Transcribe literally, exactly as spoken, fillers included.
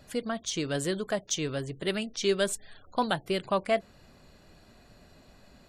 afirmativas, educativas e preventivas, combater qualquer